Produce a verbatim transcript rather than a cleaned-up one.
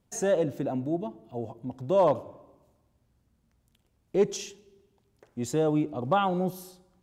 السائل في الأنبوبة أو مقدار اتش يساوي أربعة ونص